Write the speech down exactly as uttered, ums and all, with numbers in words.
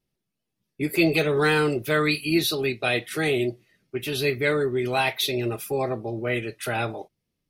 You can get around very easily by train, which is a very relaxing and affordable way to travel.